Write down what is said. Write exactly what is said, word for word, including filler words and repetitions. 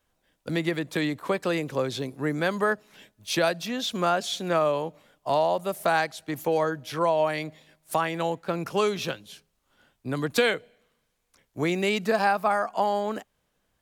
Let me give it to you quickly in closing. Remember, judges must know all the facts before drawing final conclusions. Number two, we need to have our own